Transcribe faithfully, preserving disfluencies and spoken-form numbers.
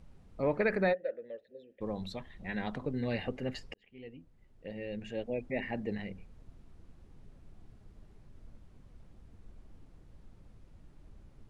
هو كده كده هيبدأ بمارتينيز وترام، صح؟ يعني اعتقد ان هو هيحط نفس التشكيلة دي. آه، مش هيغير فيها حد نهائي.